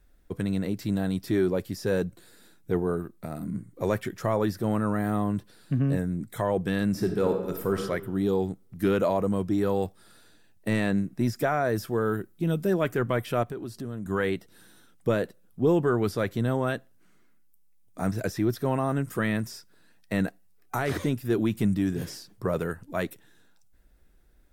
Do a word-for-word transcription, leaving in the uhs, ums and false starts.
Opening in eighteen ninety-two, like you said, there were um, electric trolleys going around, mm-hmm. and Carl Benz had built the first like real good automobile. And these guys were, you know, they liked their bike shop. It was doing great. But Wilbur was like, you know what? I'm, I see what's going on in France, and I think that we can do this, brother. Like,